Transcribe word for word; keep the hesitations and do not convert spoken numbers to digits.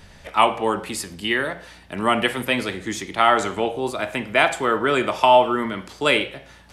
outboard piece of gear and run different things like acoustic guitars or vocals, I think that's where really the hall room and plate